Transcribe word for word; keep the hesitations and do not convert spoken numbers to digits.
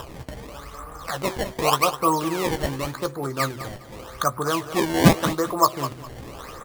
Aquestes corbes són línies de tendència polinòmica, que podem formular també com a funció.